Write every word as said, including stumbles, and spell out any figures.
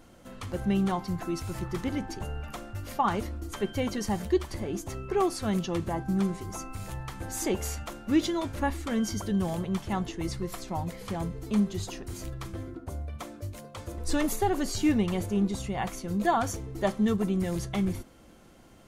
but may not increase profitability. five. Spectators have good taste, but also enjoy bad movies. six. Regional preference is the norm in countries with strong film industries. So instead of assuming, as the industry axiom does, that nobody knows anything,